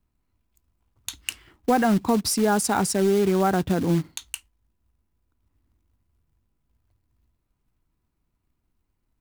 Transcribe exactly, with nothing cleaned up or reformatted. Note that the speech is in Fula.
waɗan kob siyasa Asawere warata ɗum.